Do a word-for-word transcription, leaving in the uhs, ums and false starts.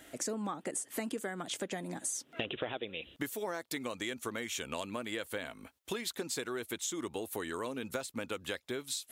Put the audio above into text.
Exo Markets. Thank you very much for joining us. Thank you for having me. Before acting on the information on Money F M, please consider if it's suitable for your own investment objectives,